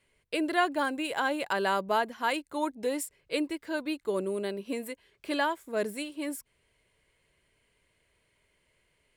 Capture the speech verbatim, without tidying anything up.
اندرا گاندھی آیہ الہ آباد high court دٔسۍ انتخابی قونوٗنن ہٕنٛزِ خلاف ورزی ہٕنٛز۔